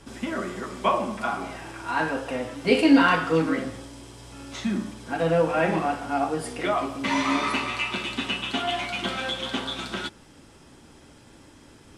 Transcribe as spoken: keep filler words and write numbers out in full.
Superior bone power. Yeah, I look at digging my gunnery. Two. I don't know why, but I always get digging.